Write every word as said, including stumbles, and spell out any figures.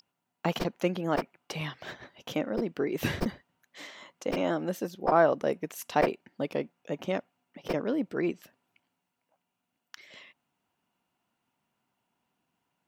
I kept thinking, like, damn, I can't really breathe. Damn, this is wild. Like, it's tight. Like, I, I can't, I can't really breathe.